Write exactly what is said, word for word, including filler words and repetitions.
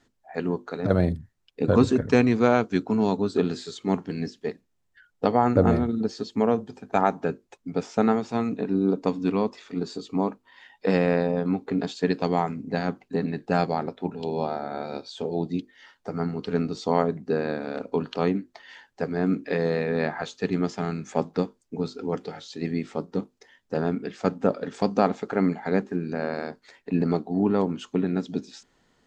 حلو الكلام. تمام. حلو الجزء الكلام. التاني بقى بيكون هو جزء الاستثمار بالنسبة لي. طبعا أنا تمام. الاستثمارات بتتعدد، بس أنا مثلا تفضيلاتي في الاستثمار آه، ممكن أشتري طبعا ذهب، لأن الذهب على طول هو سعودي، تمام، وترند صاعد أول تايم. تمام. آه، هشتري مثلا فضة، جزء برضه هشتري بيه فضة. تمام. الفضة الفضة على فكرة من الحاجات ال- اللي مجهولة ومش كل الناس